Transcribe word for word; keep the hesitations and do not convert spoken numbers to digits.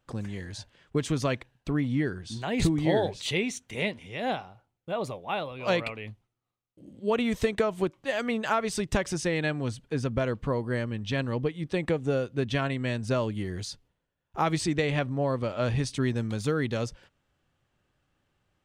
years, which was like three years. Nice two pull. Years. Chase Dent, yeah. That was a while ago, like, Rowdy. What do you think of with, I mean, obviously Texas A and M was is a better program in general, but you think of the, the Johnny Manziel years. Obviously, they have more of a, a history than Missouri does.